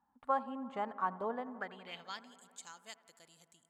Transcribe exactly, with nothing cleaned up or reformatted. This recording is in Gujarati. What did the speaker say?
ત્વહીન જન આંદોલન બની રહેવાની ઈચ્છા વ્યક્ત કરી હતી।